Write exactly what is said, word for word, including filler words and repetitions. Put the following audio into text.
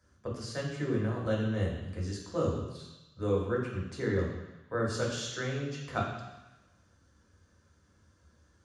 but the sentry would not let him in because his clothes, though of rich material, were of such strange cut.